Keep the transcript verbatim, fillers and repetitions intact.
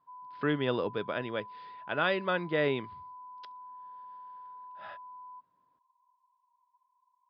threw me a little bit. But anyway, an Iron Man game.